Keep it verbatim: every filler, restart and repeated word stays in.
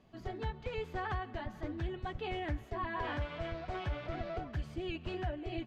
Usanyap disa gasanyil makiransa. Kisi kiloli